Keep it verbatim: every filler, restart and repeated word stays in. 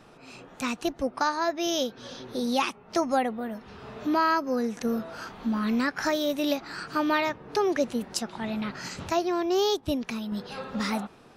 তাতে পোকা হবে এই এত বড় বড়। মা বলতো মা না খাইয়ে দিলে আমার একদম খেতে ইচ্ছা করে না, তাই অনেক দিন খাইনি। ভাত